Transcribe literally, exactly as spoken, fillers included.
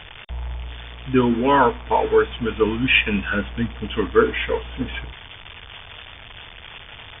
The War Powers resolution has been controversial since its